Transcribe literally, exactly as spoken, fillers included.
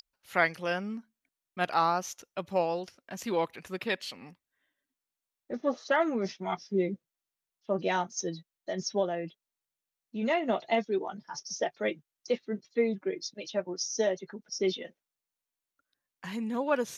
Franklin? Matt asked, appalled, as he walked into the kitchen. It's a sandwich, Matthew, Froggy answered, then swallowed. You know not everyone has to separate different food groups from each other with surgical precision. I know what a